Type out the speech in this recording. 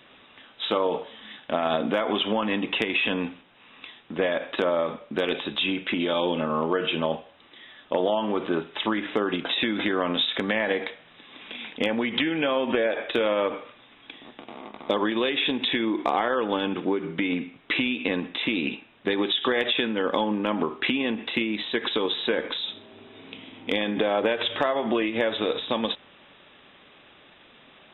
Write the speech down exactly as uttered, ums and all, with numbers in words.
So uh, that was one indication that uh, that it's a G P O and an original, along with the three thirty-two here on the schematic. And we do know that uh, a relation to Ireland would be P and T. They would scratch in their own number, P and T six oh six. And uh, that's probably has a, some